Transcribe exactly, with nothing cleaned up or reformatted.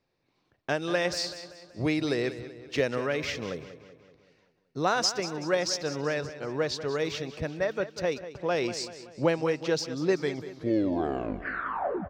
unless we live generationally. Lasting rest and re restoration can never take place when we're just living for.